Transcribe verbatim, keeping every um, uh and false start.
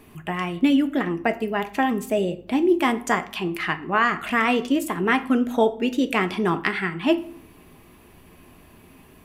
ไรในยุคหลังปฏิวัติฝรั่งเศสได้มีการจัดแข่งขันว่าใครที่สามารถค้นพบวิธีการถนอมอาหารให้